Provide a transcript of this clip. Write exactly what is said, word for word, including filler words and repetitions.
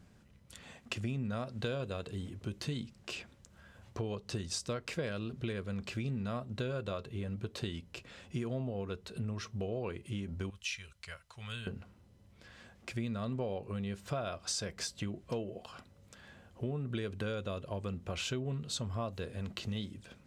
Kvinna dödad i butik. På tisdag kväll blev en kvinna dödad i en butik i området Norsborg i Botkyrka kommun. Kvinnan var ungefär sextio år. Hon blev dödad av en person som hade en kniv.